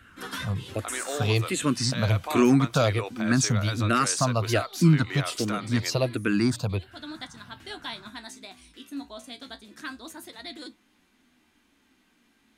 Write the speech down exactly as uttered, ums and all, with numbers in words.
Wat vreemd is, want die zit met een kroongetuige. Mensen die naast Sandhya in de put stonden, die hetzelfde beleefd hebben.